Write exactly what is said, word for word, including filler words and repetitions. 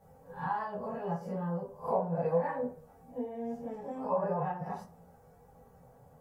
algo relacionado con Breogán, uh-huh. o Breogán Castro.